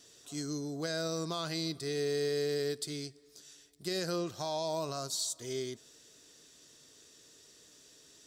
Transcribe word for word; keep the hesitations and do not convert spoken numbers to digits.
Dwell, my ditty, Guildhall estate.